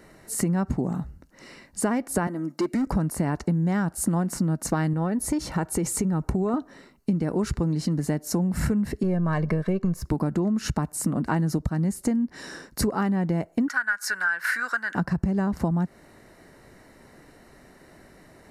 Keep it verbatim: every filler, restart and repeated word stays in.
Singapur. Seit seinem Debütkonzert im März neunzehnhundertzweiundneunzig hat sich Singapur in der ursprünglichen Besetzung fünf ehemalige Regensburger Domspatzen und eine Sopranistin zu einer der international führenden A-cappella-Formationen